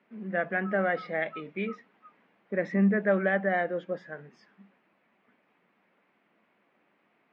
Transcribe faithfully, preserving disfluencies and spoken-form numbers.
de planta baixa i pis, presenta teulat a dos vessants.